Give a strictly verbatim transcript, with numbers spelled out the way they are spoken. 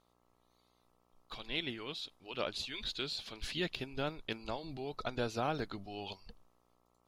Cornelius wurde als jüngstes von vier Kindern in Naumburg an der Saale geboren.